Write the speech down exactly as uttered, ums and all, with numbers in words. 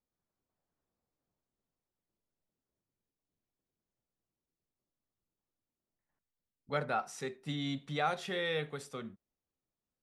Guarda, se ti piace questo